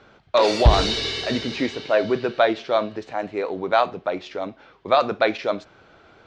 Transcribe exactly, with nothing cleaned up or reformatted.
a one, and you can choose to play with the bass drum, this hand here, or without the bass drum. Without the bass drums,